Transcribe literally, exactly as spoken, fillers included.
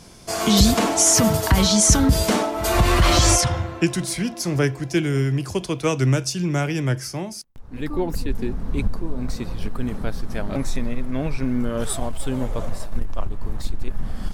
J-son, agissons, agissons. Et tout de suite, on va écouter le micro-trottoir de Mathilde, Marie et Maxence. L'éco-anxiété. Éco-anxiété, je connais pas ce terme. Anxiété, non, je ne me sens absolument pas concerné par l'éco-anxiété.